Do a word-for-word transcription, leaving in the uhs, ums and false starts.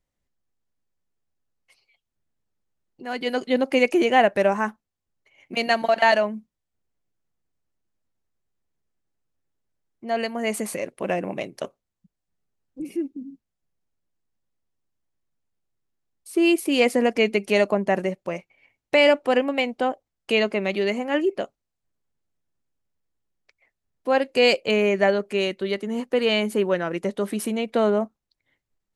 No, yo no, yo no quería que llegara, pero ajá, me enamoraron. No hablemos de ese ser por el momento. Sí, sí, eso es lo que te quiero contar después. Pero por el momento quiero que me ayudes en alguito. Porque eh, dado que tú ya tienes experiencia y bueno, abriste tu oficina y todo,